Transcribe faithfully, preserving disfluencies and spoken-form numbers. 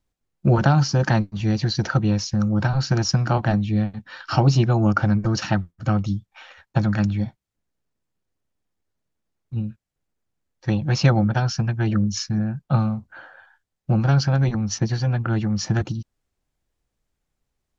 我当时感觉就是特别深，我当时的身高感觉好几个我可能都踩不到底那种感觉。嗯，对，而且我们当时那个泳池，嗯、我们当时那个泳池就是那个泳池的底。